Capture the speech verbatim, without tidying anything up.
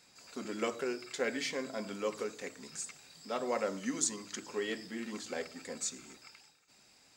to the local tradition and the local techniques. That's what I'm using to create buildings like you can see here.